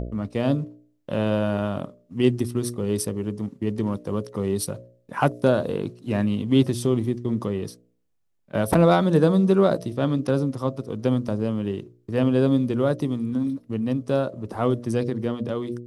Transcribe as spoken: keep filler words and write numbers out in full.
في مكان آه بيدي فلوس كويسة، بيدي بيدي مرتبات كويسة، حتى آه، يعني بيئة الشغل فيه تكون كويسة. آه، فانا بعمل ده من دلوقتي. فاهم؟ انت لازم تخطط قدام انت هتعمل ايه. بتعمل ده من دلوقتي، بان بان انت بتحاول تذاكر جامد قوي